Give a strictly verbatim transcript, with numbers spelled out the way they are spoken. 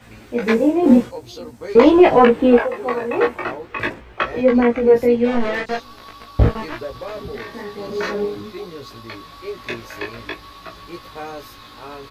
धेरै नै अड्किएको छ भने यो माथिबाट यो If the bubble is continuously increasing, it has an